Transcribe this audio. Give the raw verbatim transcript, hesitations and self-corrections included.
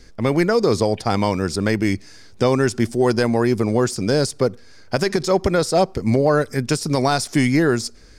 I mean, we know those old-time owners, and maybe the owners before them were even worse than this, but I think it's opened us up more just in the last few years